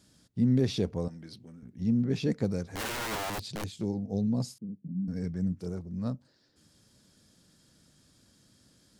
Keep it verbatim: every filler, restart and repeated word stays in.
yirmi beş yapalım biz bunu. yirmi beşe kadar hiç olmaz e, benim tarafından.